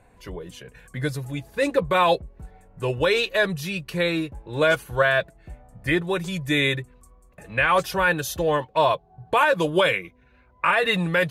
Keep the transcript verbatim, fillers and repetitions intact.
situation. Because if we think about the way M G K left rap, did what he did, and now trying to storm up. By the way, I didn't mention